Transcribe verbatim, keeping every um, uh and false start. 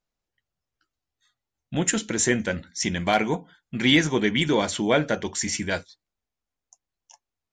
Muchos presentan, sin embargo, riesgo debido a su alta toxicidad.